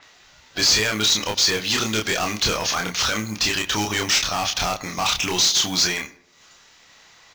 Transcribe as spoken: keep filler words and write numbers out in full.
Bisher müssen observierende Beamte auf einem fremden Territorium Straftaten machtlos zusehen.